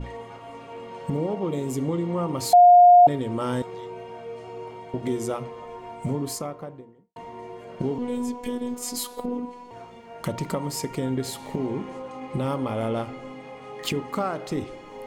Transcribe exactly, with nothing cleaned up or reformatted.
Mu w'obulenzi mulimu amasomero manene mangi kugeza mu Lusa Academy w'obulenzi Parents School, Katikamu Secondary School n'amalala. Kyokka ate